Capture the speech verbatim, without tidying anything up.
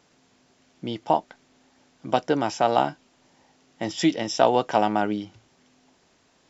Mee Pok Butter Masala and Sweet and Sour Calamari